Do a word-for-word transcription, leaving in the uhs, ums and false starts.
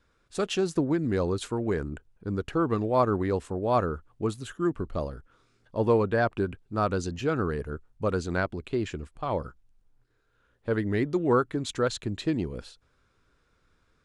such as the windmill is for wind, and the turbine water wheel for water was the screw propeller, although adapted not as a generator, but as an application of power. Having made the work and stress continuous,